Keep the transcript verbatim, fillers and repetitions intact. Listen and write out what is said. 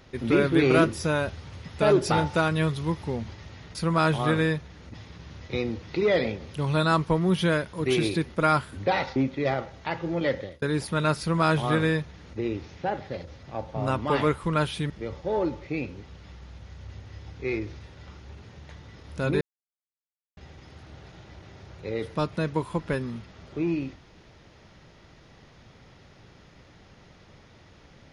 To je vibrace transcendentálního zvuku. Shromáždili. Tohle nám pomůže očistit prach, který jsme nashromáždili na povrchu naší. Tady je špatné pochopení.